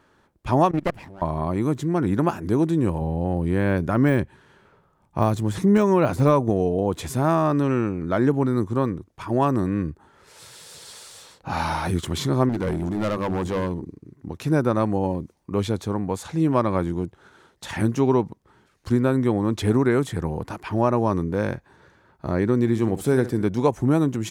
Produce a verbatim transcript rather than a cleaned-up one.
방화입니까? 방화. 이거 정말 이러면 안 되거든요. 예, 남의 아 정말 생명을 앗아가고 재산을 날려버리는 그런 방화는 아 이거 정말 심각합니다. 우리나라가 뭐 저 뭐 캐나다나 뭐 러시아처럼 뭐 살림이 많아가지고 자연적으로 불이 나는 경우는 제로래요, 제로. 다 방화라고 하는데 아 이런 일이 좀 없어야 될 텐데 누가 보면은 좀